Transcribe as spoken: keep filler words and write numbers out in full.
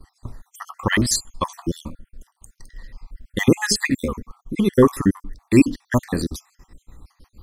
Christ alone. And in this video, we will go through eight mechanisms